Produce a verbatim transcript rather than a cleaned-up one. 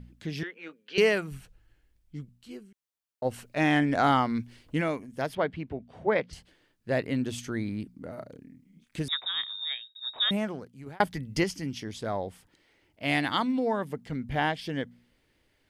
because you you give, you give yourself, and um, you know that's why people quit that industry because uh, you can't handle it. You have to distance yourself, and I'm more of a compassionate